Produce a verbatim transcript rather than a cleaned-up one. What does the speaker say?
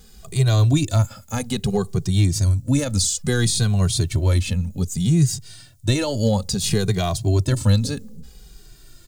you know, and we, uh, I get to work with the youth, and we have this very similar situation with the youth. They don't want to share the gospel with their friends at